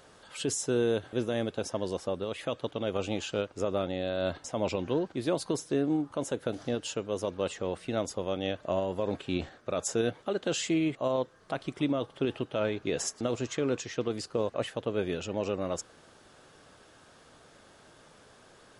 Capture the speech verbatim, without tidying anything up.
Wszyscy wyznajemy te same zasady. Oświata to najważniejsze zadanie samorządu i w związku z tym konsekwentnie trzeba zadbać o finansowanie, o warunki pracy, ale też i o taki klimat, który tutaj jest. Nauczyciele czy środowisko oświatowe wie, że może na nas